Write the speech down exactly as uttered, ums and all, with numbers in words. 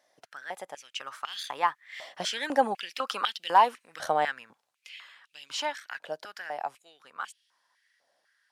הפרצת הזאת של הופעה חיה. השירים גם הוקלטו כמעט בלייב ובכמה ימים. בהמשך ההקלטות האלה עברו רימאסטר